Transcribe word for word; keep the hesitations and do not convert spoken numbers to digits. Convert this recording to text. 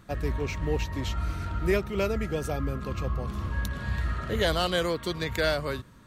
Játékos most is. Nélküle nem igazán ment a csapat. Igen, Anéról tudni kell, hogy